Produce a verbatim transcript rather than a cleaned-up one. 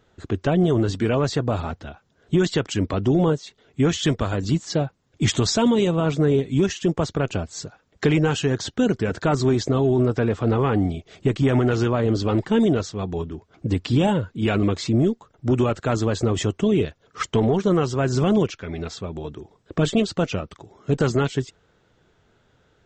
Пытанняў назбіралася багата. Ёсць аб чым падумаць, ёсць чым пагадзіцца, і, што самае важнае, ёсць чым паспрачацца. Калі нашы эксперты адказваюць наогул на тэлефанаванні, якія мы называем званкамі на свабоду, дык я, Ян Максімюк, буду адказваць на ўсё тое, што можна назваць званочкамі на свабоду. Пачнем спачатку. Гэта значыць